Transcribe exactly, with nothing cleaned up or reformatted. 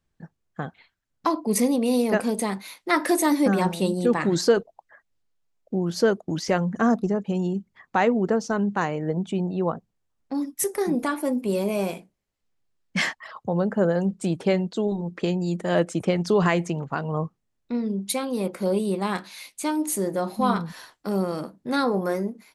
啊，哦，古城里面也有叫客栈，那客栈会比较便嗯，宜吧？就古色古色古香啊，比较便宜，百五到三百人均一晚。哦，这个很嗯，大分别嘞。我们可能几天住便宜的，几天住海景房咯。嗯，这样也可以啦。这样子的话，嗯呃，那我们